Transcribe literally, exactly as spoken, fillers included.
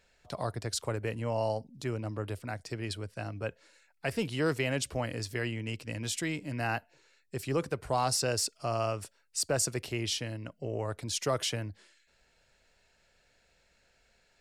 to architects quite a bit, and you all do a number of different activities with them. But I think your vantage point is very unique in the industry in that if you look at the process of specification or construction,